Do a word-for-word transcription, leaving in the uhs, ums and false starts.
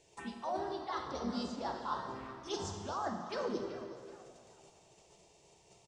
The only doctor in these here parts. It's your duty.